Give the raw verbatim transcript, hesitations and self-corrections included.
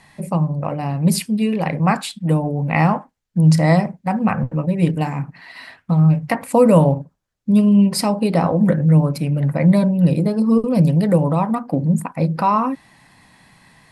cái phần gọi là mix với lại match đồ quần áo, mình sẽ đánh mạnh vào cái việc là ờ, cách phối đồ. Nhưng sau khi đã ổn định rồi thì mình phải nên nghĩ tới cái hướng là những cái đồ đó nó cũng phải có